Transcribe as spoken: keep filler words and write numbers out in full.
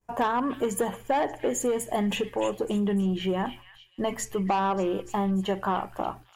Batam is the third busiest entry port to Indonesia, next to Bali and Jakarta.